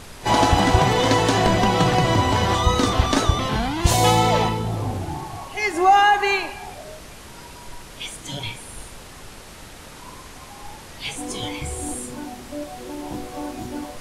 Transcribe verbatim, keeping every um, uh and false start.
He's worthy. Let's do this. Let's do this.